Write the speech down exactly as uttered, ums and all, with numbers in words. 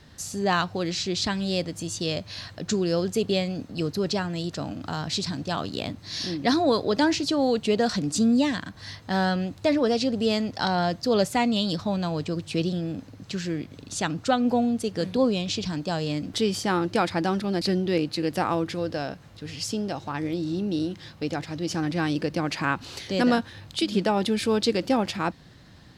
司啊，或者是商业的这些主流这边有做这样的一种呃市场调研，嗯、然后我我当时就觉得很惊讶，嗯、呃，但是我在这里边呃做了三年以后呢，我就决定就是想专攻这个多元市场调研。这项调查当中呢，针对这个在澳洲的就是新的华人移民为调查对象的这样一个调查，那么具体到就是说这个调查